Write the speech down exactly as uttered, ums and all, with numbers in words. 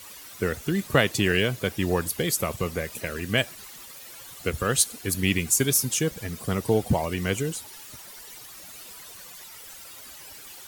There are three criteria that the award is based off of that Carey met. The first is meeting citizenship and clinical quality measures.